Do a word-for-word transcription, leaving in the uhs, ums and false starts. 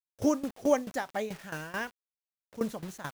คุณควรจะไปหาคุณสมศักดิ์